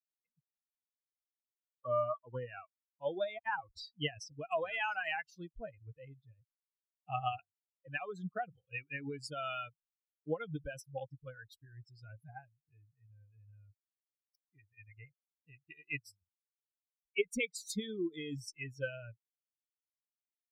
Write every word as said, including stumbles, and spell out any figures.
Uh, A Way Out. A Way Out. Yes, A Way Out. I actually played with A J, uh, and that was incredible. It, it was uh, one of the best multiplayer experiences I've had in, in a in a in, in a game. It, it, it's It Takes Two is is a